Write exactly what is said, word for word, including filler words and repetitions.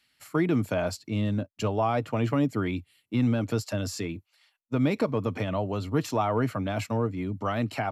Freedom Fest in July twenty twenty-three in Memphis, Tennessee. The makeup of the panel was Rich Lowry from National Review, Brian Kaplan